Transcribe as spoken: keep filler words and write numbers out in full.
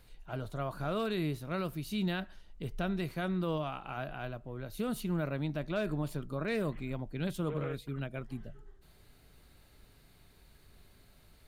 a los trabajadores de cerrar la oficina están dejando a, a, a la población sin una herramienta clave como es el correo, que digamos que no es solo para recibir una cartita.